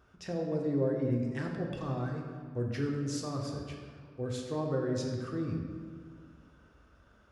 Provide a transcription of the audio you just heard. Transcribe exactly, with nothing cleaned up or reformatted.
Tell whether you are eating apple pie or German sausage or strawberries and cream.